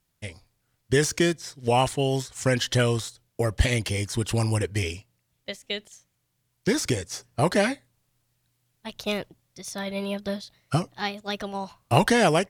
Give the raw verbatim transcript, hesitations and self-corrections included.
Biscuits, waffles, French toast, or pancakes, which one would it be? Biscuits. Biscuits. Okay. I can't decide any of those. Oh. I like them all. Okay, I like